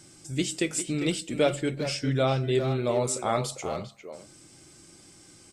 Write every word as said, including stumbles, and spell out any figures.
wichtigsten nicht überführten Schüler neben Lance Armstrong.